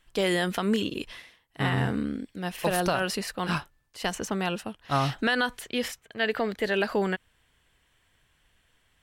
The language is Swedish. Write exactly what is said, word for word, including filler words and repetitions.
i en familj mm. um, med föräldrar Ofta. och syskon. Ja. Känns det som i alla fall. Ja. Men att just när det kommer till relationer